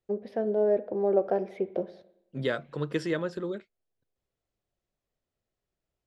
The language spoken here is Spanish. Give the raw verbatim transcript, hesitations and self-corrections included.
empezando a ver como localcitos. Ya, ¿cómo es que se llama ese lugar?